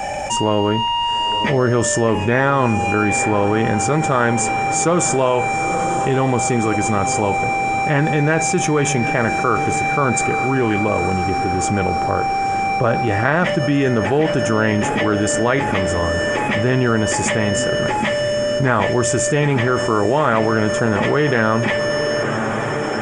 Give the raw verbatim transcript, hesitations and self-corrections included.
slowly, or he'll slow down very slowly, and sometimes so slow it almost seems like it's not sloping. And, and that situation can occur because the currents get really low when you get to this middle part. But you have to be in the voltage range where this light comes on. Then you're in a sustained segment. Now, we're sustaining here for a while. We're going to turn that way down.